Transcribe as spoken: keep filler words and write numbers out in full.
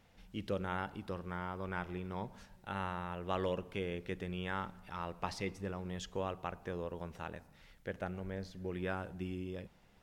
i tornar, i tornar a donar-li, no, el valor que, que tenia al passeig de la UNESCO al Parc Teodor González. Per tant, només volia dir